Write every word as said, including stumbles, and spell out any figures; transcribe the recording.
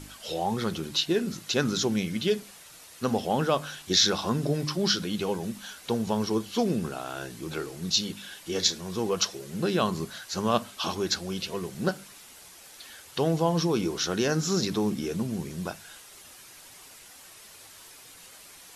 皇上就是天子，天子受命于天，那么皇上也是横空出世的一条龙。东方说纵然有点容器，也只能做个虫的样子，怎么还会成为一条龙呢？东方朔有时连自己都也弄不明白。